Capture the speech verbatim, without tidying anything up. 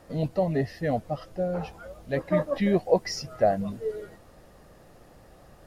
ont en effet en partage la culture occitane.